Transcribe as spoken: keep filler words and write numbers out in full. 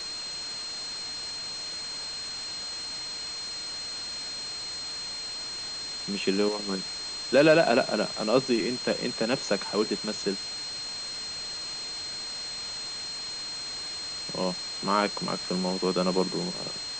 مش اللي هو عمل. لا لا لا لا لا، انا قصدي انت انت نفسك حاولت تمثل. اه، معاك معاك في الموضوع ده، انا برضو